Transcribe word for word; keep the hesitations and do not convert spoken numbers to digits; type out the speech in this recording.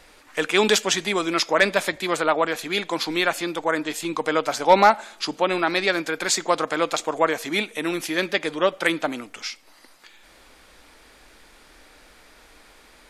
El que un dispositivo de unos cuarenta efectivos de la Guardia Civil consumiera ciento cuarenta y cinco pelotas de goma supone una media de entre tres y cuatro pelotas por Guardia Civil en un incidente que duró treinta minutos.